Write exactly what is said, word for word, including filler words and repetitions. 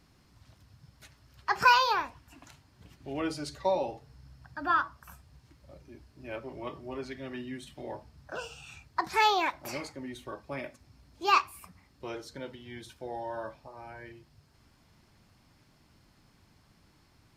A plant. Well, what is this called? A box. Uh, yeah, but what what is it going to be used for? A plant. I know it's going to be used for a plant. Yes. But it's going to be used for high...